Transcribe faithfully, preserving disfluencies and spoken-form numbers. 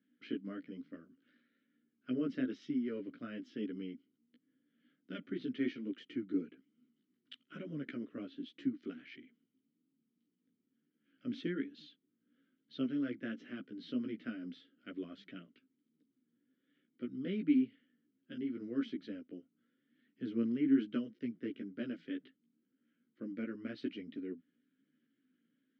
marketing firm. I once had a C E O of a client say to me, "That presentation looks too good. I don't want to come across as too flashy." I'm serious. Something like that's happened so many times I've lost count. But maybe an even worse example is when leaders don't think they can benefit from better messaging to their